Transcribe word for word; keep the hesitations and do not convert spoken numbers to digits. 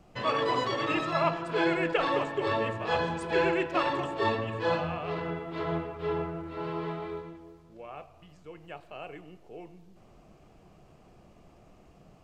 Qua bisogna fare un conto.